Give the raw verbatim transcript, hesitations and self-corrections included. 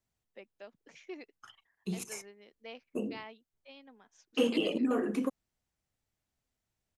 Perfecto. Y Entonces, deja ahí eh, nomás. eh, no, tipo,